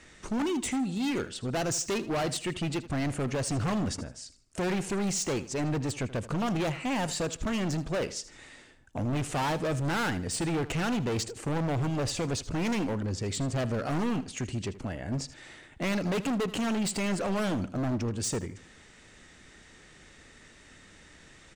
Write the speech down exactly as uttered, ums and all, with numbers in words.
twenty-two years without a statewide strategic plan for addressing homelessness. thirty-three states and the District of Columbia have such plans in place. Only five of nine city or county-based formal homeless service planning organizations have their own strategic plans, and Macon-Bibb County stands alone among Georgia cities.